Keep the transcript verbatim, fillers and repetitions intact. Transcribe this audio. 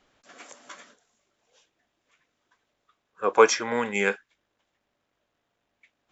а почему не